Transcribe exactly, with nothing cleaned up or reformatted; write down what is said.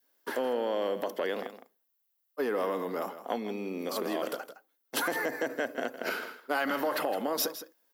Och buttpluggen. Vad ger du över om jag? Ja, men jag skulle ja, det. Nej, men vart har man sig?